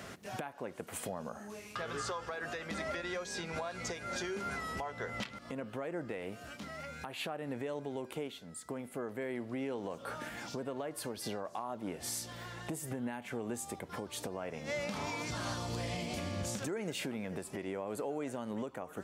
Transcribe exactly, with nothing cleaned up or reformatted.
backlight the performer. Kevin So, Brighter Day music video, scene one, take two, marker. In A Brighter Day, I shot in available locations, going for a very real look, where the light sources are obvious. This is the naturalistic approach to lighting. During the shooting of this video, I was always on the lookout for